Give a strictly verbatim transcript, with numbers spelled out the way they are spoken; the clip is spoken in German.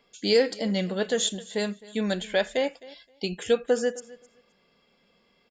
spielt in dem britischen Film "Human Traffic" den Clubbesitzer